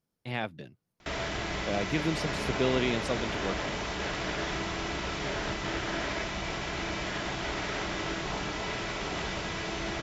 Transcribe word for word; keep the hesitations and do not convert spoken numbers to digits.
They have been. Uh, give them some stability and something to work with.